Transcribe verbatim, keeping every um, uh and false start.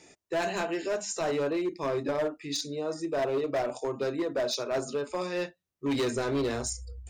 در حقیقت سیاره‌ای پایدار پیش‌نیازی برای برخورداری بشر از رفاه روی زمین است.